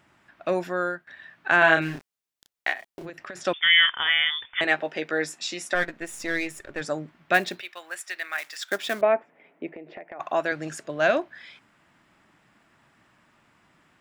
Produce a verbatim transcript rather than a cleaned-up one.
over um, with Crystal Pineapple Papers. She started this series. There's a bunch of people listed in my description box. You can check out all their links below.